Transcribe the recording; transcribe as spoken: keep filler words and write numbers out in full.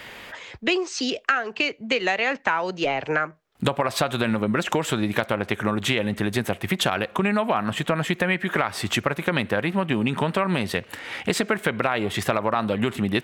bensì anche della realtà odierna. Dopo l'assaggio del novembre scorso dedicato alle tecnologie e all'intelligenza artificiale, con il nuovo anno si torna sui temi più classici, praticamente al ritmo di un incontro al mese. E se per febbraio si sta lavorando agli ultimi dettagli,